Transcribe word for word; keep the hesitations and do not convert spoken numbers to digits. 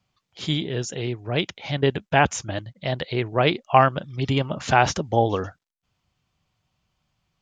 He is a right-handed batsman and a right-arm medium-fast bowler.